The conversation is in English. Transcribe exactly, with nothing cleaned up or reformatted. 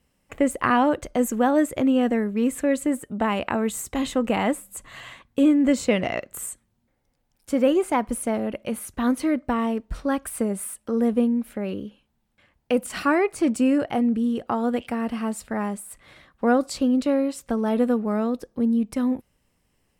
Check this out, as well as any other resources by our special guests, in the show notes. Today's episode is sponsored by Plexus Living Free. It's hard to do and be all that God has for us, world changers, the light of the world, when you don't